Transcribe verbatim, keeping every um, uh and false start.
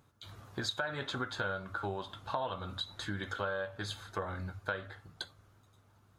His failure to return caused Parliament to declare his throne vacant.